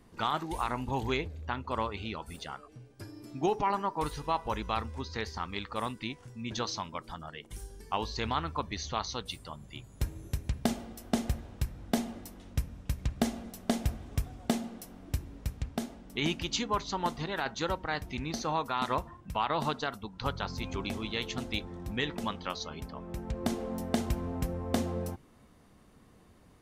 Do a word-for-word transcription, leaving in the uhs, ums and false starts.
गाँव आरंभ हुए तांकर एही अभियान। गोपालन करुथुबा परिवार को से सामिल करती निज संगठन रे आउ सेमानक विश्वास जितंती। एही किछि वर्ष मध्यरे राज्यर प्राय तीन सौ गाँवर बारह हजार दुग्ध चाषी जोड़ी होई जाइछंती मिल्क मंत्र सहित।